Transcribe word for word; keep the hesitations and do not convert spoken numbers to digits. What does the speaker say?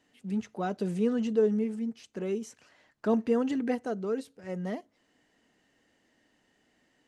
vinte e quatro, vindo de dois mil e vinte e três, campeão de Libertadores, é, né?